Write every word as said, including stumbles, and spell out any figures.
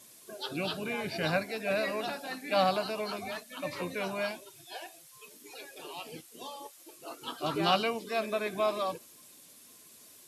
जो पूरी शहर के जो है रोड, क्या हालत है रोडों की, सब टूटे हुए हैं। अब नाले के अंदर एक बार